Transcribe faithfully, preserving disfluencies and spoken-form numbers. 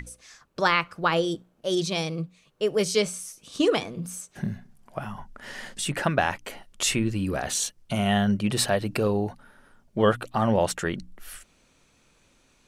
Black, white, Asian. It was just humans. Hmm. Wow. So you come back to the U S and you decide to go work on Wall Street.